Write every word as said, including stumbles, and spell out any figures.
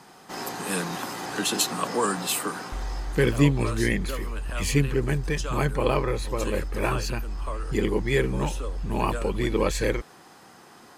Perdimos Greensfield y simplemente no hay palabras para la esperanza y el gobierno no ha podido hacer